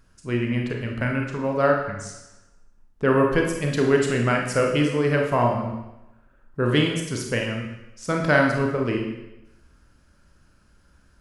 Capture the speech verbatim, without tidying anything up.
leading into impenetrable darkness. There were pits into which we might so easily have fallen, ravines to span, sometimes with a leap.